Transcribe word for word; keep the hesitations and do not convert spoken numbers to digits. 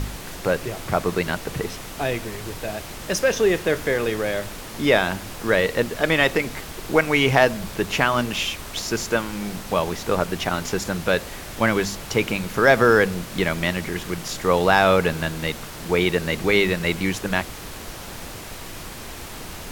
but yeah. probably not the pace. I agree with that, especially if they're fairly rare. Yeah, right. And I mean, I think when we had the challenge system, well, we still have the challenge system, but when it was taking forever and, you know, managers would stroll out and then they'd wait and they'd wait and they'd use the Mac